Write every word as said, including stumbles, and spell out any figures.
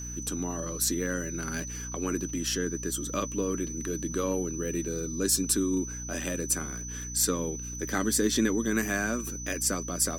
tomorrow. Sierra and I, I wanted to be sure that this was uploaded and good to go and ready to listen to ahead of time. So the conversation that we're going to have at South by Southwest